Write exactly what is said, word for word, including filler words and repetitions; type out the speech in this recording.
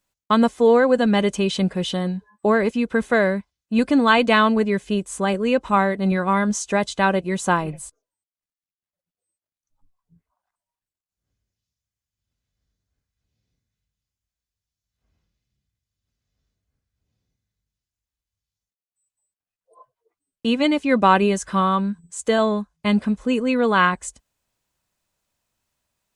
on the floor with a meditation cushion, or if you prefer, you can lie down with your feet slightly apart and your arms stretched out at your sides. Even if your body is calm, still, and completely relaxed,